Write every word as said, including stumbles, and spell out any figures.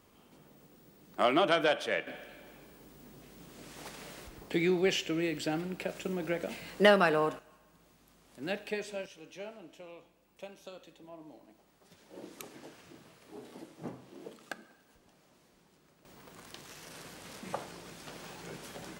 I'll not have that said. Do you wish to re-examine Captain MacGregor? No, my lord. In that case, I shall adjourn until ten thirty tomorrow morning.